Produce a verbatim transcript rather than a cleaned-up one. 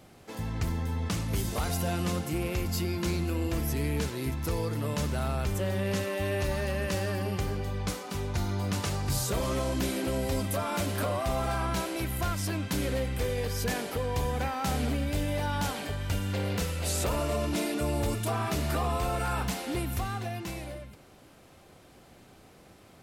Mi bastano dieci minuti, il ritorno da te. Solo un minuto ancora mi fa sentire che sei ancora mia. Solo un minuto ancora mi fa venire.